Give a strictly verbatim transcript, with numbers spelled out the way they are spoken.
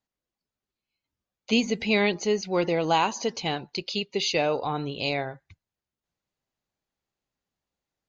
These appearances were their last attempt to keep the show on the air.